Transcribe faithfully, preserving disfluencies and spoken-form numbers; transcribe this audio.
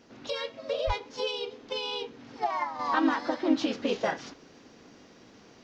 Cook me a cheese pizza. I'm not cooking cheese pizzas.